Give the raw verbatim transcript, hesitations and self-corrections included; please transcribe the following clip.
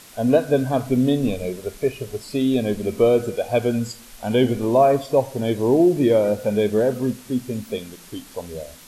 and let them have dominion over the fish of the sea, and over the birds of the heavens, and over the livestock, and over all the earth, and over every creeping thing that creeps on the earth.